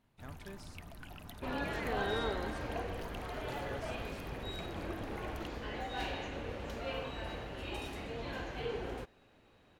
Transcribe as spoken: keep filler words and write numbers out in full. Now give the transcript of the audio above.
Countess?